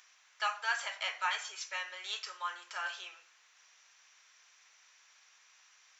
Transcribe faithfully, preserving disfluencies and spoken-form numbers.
Doctors have advised his family to monitor him.